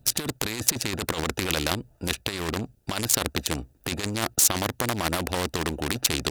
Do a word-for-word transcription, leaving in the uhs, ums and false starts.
Master Thresia ചെയ്ത പ്രവൃത്തികളെല്ലാം നിഷ്ഠയോടും മനസ്സർപ്പിച്ചും തികഞ്ഞ സമർപ്പണ മനോഭാവത്തോടും കൂടി ചെയ്തു.